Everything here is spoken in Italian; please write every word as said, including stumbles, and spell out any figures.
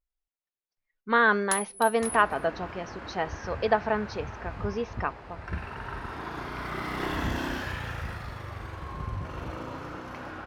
Ma Anna è spaventata da ciò che è successo e da Francesca, così scappa.